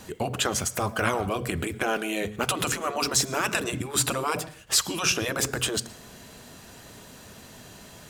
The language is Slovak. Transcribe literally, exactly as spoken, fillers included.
Občan sa stal kráľom Veľkej Británie. Na tomto filme môžeme si nádherne ilustrovať skutočné nebezpečenstvo